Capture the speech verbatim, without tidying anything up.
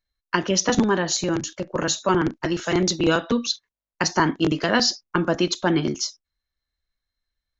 Aquestes numeracions, que corresponen a diferents biòtops, estan indicades en petits panells.